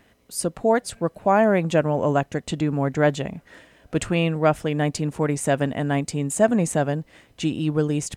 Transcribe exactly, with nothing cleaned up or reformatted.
supports requiring General Electric to do more dredging. Between roughly nineteen forty-seven and nineteen seventy-seven, G E released